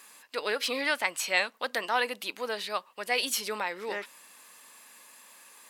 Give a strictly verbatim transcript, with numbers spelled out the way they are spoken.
就我就平时就攒钱，我等到了一个底部的时候，我再一起就买入。